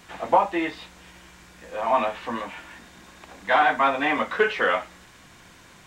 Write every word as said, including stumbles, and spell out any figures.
I bought these on a, from a guy by the name of Kuchera.